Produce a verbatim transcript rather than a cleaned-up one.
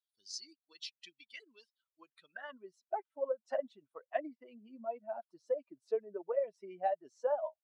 physique which, to begin with, would command respectful attention for anything he might have to say concerning the wares he had to sell.